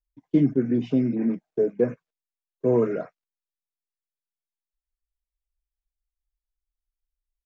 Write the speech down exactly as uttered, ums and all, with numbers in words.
Steel Publishing Limited, Paul.